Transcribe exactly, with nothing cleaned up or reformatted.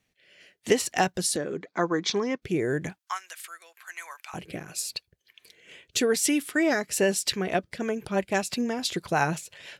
This episode originally appeared on the Frugalpreneur podcast. To receive free access to my upcoming podcasting masterclass,